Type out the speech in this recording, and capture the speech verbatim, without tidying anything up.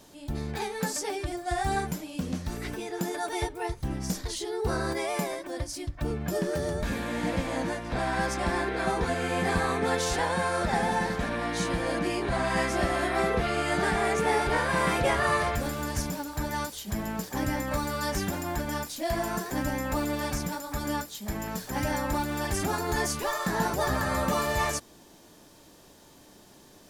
And you say you love me, I get a little bit breathless. I shouldn't want it, but it's you. Head in the clouds, got no weight on my shoulder. I should be wiser and realize that I got one less problem without you. I got one less problem without you. I got one less problem without you. I got one less, one less problem.